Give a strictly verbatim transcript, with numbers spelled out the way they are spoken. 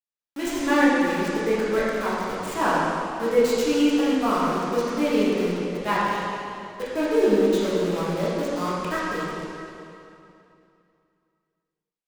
Missus Merrick, the big brick house itself, with its trees and barns, was pitiably neglected, but for whom the children wondered was Aunt Cathy.